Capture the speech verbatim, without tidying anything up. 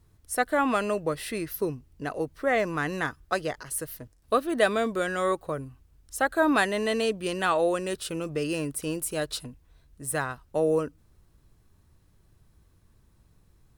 Sakraman no bɔhwee fam na opirae ma na ɔyɛ asefe. Ofi da member no rekɔ no, Sakraman ne nana ebien na ɔwɔ n'akyi no bɛyɛ ntiantia kyɛn za ɔwɔ